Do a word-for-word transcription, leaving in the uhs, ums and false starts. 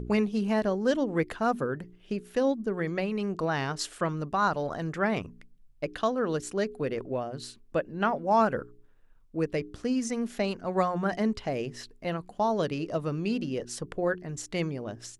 When he had a little recovered, he filled the remaining glass from the bottle and drank. A colorless liquid it was, but not water, with a pleasing faint aroma and taste, and a quality of immediate support and stimulus.